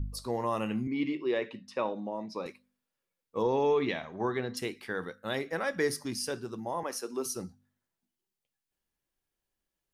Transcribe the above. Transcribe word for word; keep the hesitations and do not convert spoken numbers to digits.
what's going on. And immediately I could tell Mom's like, oh yeah, we're going to take care of it. And I, and I basically said to the mom, I said, listen,